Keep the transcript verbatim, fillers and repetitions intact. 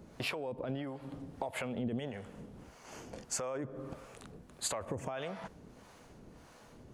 show up a new option in the menu. So you start profiling.